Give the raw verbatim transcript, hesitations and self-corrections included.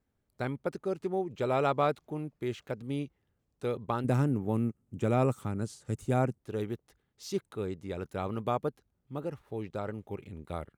تمہِ پتہٕ کٔر تِمو جلال آباد کُن پیش قدمی تہٕ بانداہن ووٚن جلال خانس ہتھیار تر٘ٲوِتھ سِکھ قٲد یلہٕ تر٘اونہٕ باپتھ، مگر فوجدارن کوٚر اِنکار۔